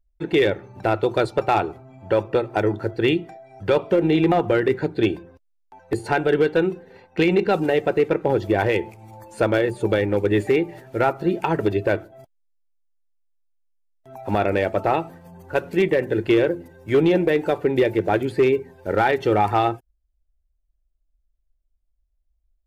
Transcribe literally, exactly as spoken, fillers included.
Care दांतों का अस्पताल, doctor Arun Khatri, doctor Nilima birthday Khatri. स्थान परिवर्तन, क्लिनिक अब नए पते पर पहुंच गया है। समय सुबह नौ बजे से रात्रि आठ बजे तक। हमारा नया पता, Khatri dental care, union bank of India के बाजू से, राय चौराहा,